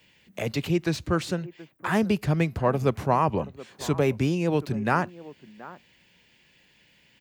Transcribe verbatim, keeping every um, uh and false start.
educate this person, I'm becoming part of the problem. So by being able to not